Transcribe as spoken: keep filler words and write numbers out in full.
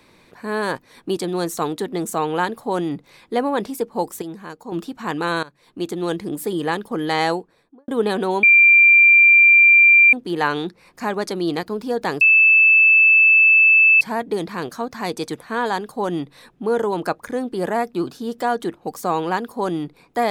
ห้ามีจำนวน สองจุดหนึ่งสอง ล้านคนและเมื่อวันที่สิบหกสิงหาคมที่ผ่านมามีจำนวนถึงสี่ล้านคนแล้วเมื่อดูแนวโน้มครึ่งปีหลังคาดว่าจะมีนักท่องเที่ยวต่างชาติเดินทางเข้าไทย เจ็ดจุดห้า ล้านคนเมื่อรวมกับครึ่งปีแรกอยู่ที่ เก้าจุดหกสอง ล้านคนแต่